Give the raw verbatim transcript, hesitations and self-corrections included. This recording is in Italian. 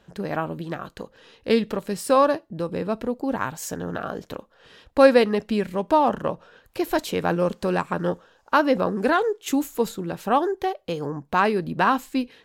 era rovinato e il professore doveva procurarsene un altro. Poi venne Pirro Porro, che faceva l'ortolano. Aveva un gran ciuffo sulla fronte e un paio di baffi